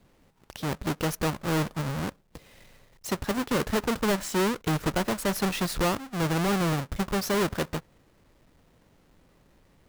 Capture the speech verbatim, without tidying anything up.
qui est appelé castor oil en anglais. Cette pratique est très controversée et il ne faut pas faire ça seul chez soi, mais vraiment en ayant pris conseil auprès de